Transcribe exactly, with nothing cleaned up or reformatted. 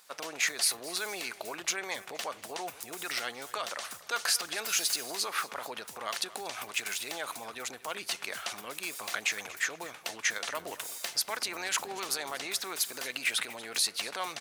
Сотрудничает с вузами и колледжами по подбору и удержанию кадров. Так, студенты шести вузов проходят практику в учреждениях молодежной политики. Многие по окончании учебы получают работу. Спортивные школы взаимодействуют с педагогическим университетом